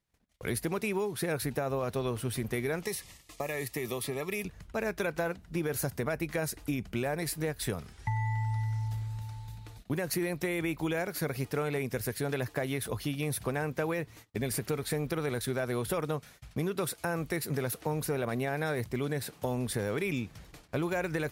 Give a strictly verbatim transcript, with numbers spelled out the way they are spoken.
Por este motivo, se ha citado a todos sus integrantes para este doce de abril para tratar diversas temáticas y planes de acción. Un accidente vehicular se registró en la intersección de las calles O'Higgins con Antawer en el sector centro de la ciudad de Osorno, minutos antes de las once de la mañana de este lunes once de abril. Al lugar de la